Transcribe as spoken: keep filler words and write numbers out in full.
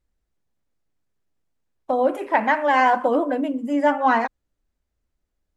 Tối thì khả năng là tối hôm đấy mình đi ra ngoài